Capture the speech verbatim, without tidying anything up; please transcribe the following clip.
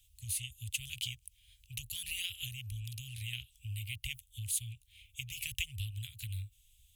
ᱠᱩᱥᱤ ᱚᱪᱚ ᱞᱟᱹᱜᱤᱫ ᱫᱚᱠᱟᱱ ᱨᱮᱭᱟᱜ ᱟᱹᱨᱤ ᱵᱚᱱᱚᱫᱚᱞ ᱨᱮᱭᱟᱜ ᱱᱮᱜᱮᱴᱤᱵᱷ ᱚᱨᱥᱚᱝ ᱤᱫᱤ ᱠᱟᱛᱮᱧ ᱵᱷᱟᱵᱽᱱᱟᱜ ᱠᱟᱱᱟ ᱾